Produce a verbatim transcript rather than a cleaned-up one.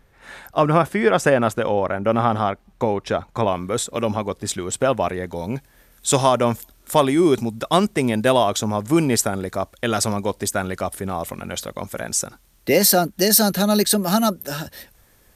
Av de här fyra senaste åren då när han har coachat Columbus och de har gått till slutspel varje gång, så har de fallit ut mot antingen det lag som har vunnit Stanley Cup eller som har gått till Stanley Cup-final från den östra konferensen. Det är sant, det är sant. Han har liksom, han har,